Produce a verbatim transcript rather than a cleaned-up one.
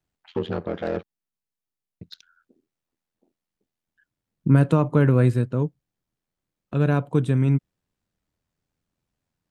सोचना पड़ रहा है यार। मैं तो आपको एडवाइस देता हूँ, अगर आपको जमीन